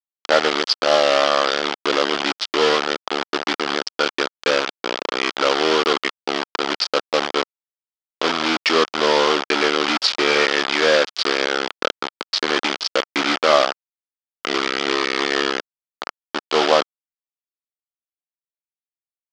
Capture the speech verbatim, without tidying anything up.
questa, in quella condizione, comunque bisogna starci attento. Il lavoro che comunque mi sta dando ogni giorno delle notizie diverse, una sensazione di instabilità e tutto quanto